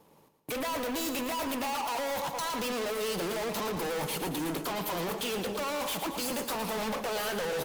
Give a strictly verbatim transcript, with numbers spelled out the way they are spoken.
Gada gadi gada gada oh, I've been married a long time ago. We do the come from, we keep the go, we keep the come from,